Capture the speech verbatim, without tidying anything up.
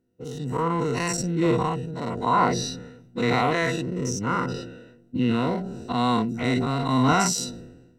That's you on the lives. We are it's not, you know, um, and unless